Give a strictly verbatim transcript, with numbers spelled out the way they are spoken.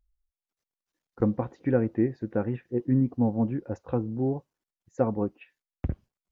Comme particularité, ce tarif est uniquement vendu à Strasbourg et Sarrebruck.